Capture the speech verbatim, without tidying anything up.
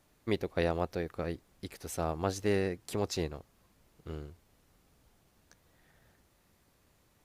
海とか山というかい行くとさ、マジで気持ちいいの。うん。